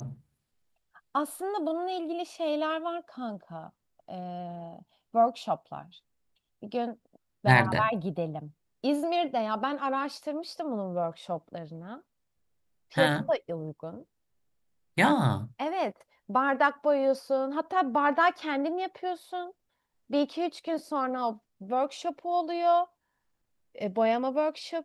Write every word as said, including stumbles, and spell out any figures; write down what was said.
Aslında bununla ilgili şeyler var kanka. Ee, workshoplar. Bir gün Nerede? beraber gidelim. İzmir'de ya ben araştırmıştım bunun workshoplarını. Fiyatı Ha? da uygun. Ya. Evet, bardak boyuyorsun. Hatta bardağı kendin yapıyorsun. Bir iki üç gün sonra o workshop oluyor. E, boyama workshop.